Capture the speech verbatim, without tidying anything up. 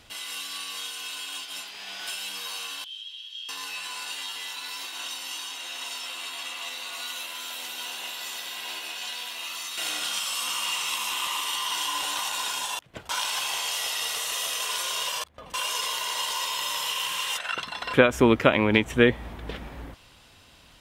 That's all the cutting we need to do.